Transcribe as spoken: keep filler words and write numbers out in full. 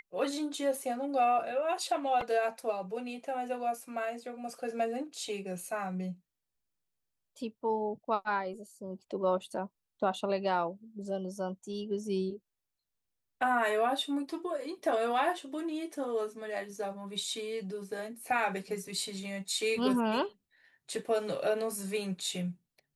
Hoje em dia, assim, eu não gosto. Eu acho a moda atual bonita, mas eu gosto mais de algumas coisas mais antigas, sabe? Tipo, quais, assim, que tu gosta, tu acha legal, dos anos antigos e Ah, eu acho muito bo... Então, eu acho bonito as mulheres usavam vestidos antes, sabe? Aqueles vestidinhos antigos, Uhum. assim, tipo ano- anos vinte.